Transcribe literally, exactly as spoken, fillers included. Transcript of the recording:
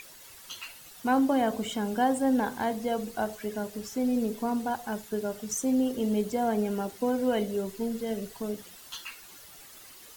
Mambo ya kushangaza na ajabu Afrika Kusini ni kwamba Afrika Kusini imejaa wanyamapori waliovunja rekodi.